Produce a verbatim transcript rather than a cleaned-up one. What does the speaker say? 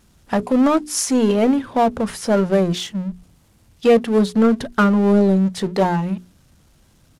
I could not see any hope of salvation, yet was not unwilling to die.